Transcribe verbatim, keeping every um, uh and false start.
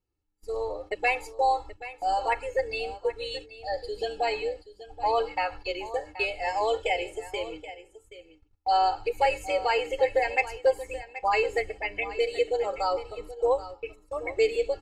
So depends upon uh, what is the name to be uh, chosen by you. All have carries the uh, all carries the same meaning. Uh, if I say y is equal to mx plus c, y is the dependent variable or the outcome score. It's not a variable,